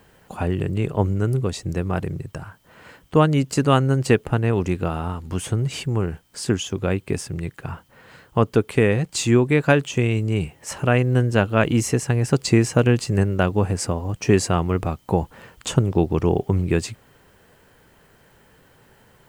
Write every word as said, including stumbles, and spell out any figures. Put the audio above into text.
관련이 없는 것인데 말입니다. 또한 있지도 않는 재판에 우리가 무슨 힘을 쓸 수가 있겠습니까? 어떻게 지옥에 갈 죄인이 살아있는 자가 이 세상에서 제사를 지낸다고 해서 죄사함을 받고 천국으로 옮겨지